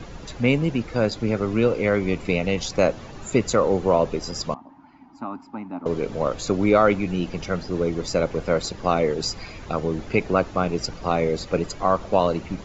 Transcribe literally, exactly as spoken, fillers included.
Mainly because we have a real area of advantage that fits our overall business model. So I'll explain that a little bit more. So we are unique in terms of the way we're set up with our suppliers, uh, where we pick like-minded suppliers, but it's our quality people